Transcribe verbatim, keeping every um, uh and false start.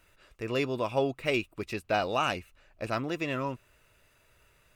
They label the whole cake, which is their life, as I'm living an un-